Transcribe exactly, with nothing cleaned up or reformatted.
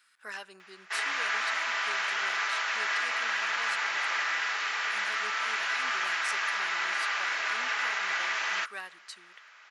For having been too ready to forgive the witch who had taken her husband from her, and had repaid a hundred acts of kindness by unpardonable ingratitude.